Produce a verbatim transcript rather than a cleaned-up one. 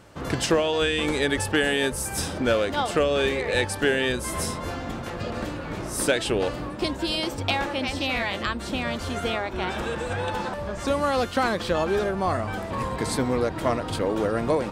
Controlling, inexperienced, no, wait, no, controlling, experienced, sexual. Confused, Erica and Sharon. I'm Sharon, she's Erica. Consumer Electronics Show, I'll be there tomorrow. Consumer Electronics Show, where I'm going.